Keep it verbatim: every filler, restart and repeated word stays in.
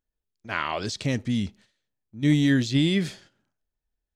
Now, this can't be New Year's Eve.